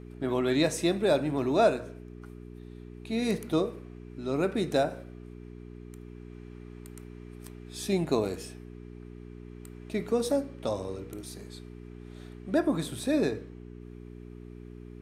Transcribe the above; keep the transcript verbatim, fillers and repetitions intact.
me volvería siempre al mismo lugar. Que esto lo repita cinco veces. ¿Qué cosa? Todo el proceso. Veamos qué sucede.